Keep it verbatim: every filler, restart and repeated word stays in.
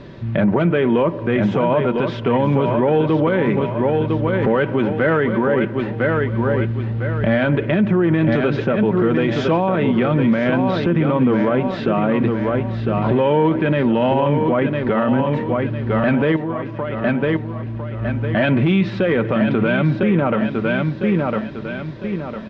And when they looked, they and saw they that looked, the stone was rolled away, was rolled away, for it was very great. It was very great. And entering into and the sepulchre, they saw a young man sitting on the right side, clothed in a long white garment, and they were and they and he saith unto them, Be not unto them, be not unto them, be not unto them.